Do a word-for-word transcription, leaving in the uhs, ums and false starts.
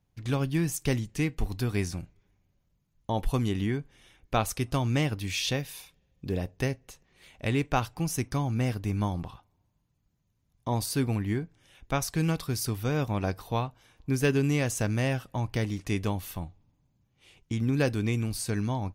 Glorieuse qualité pour deux raisons. En premier lieu, parce qu'étant mère du chef, de la tête, elle est par conséquent mère des membres. En second lieu, parce que notre Sauveur en la croix nous a donné à sa mère en qualité d'enfant. Il nous l'a donné non seulement en